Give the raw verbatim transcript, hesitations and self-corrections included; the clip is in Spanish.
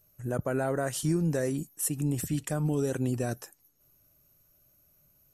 La palabra Hyundai significa modernidad.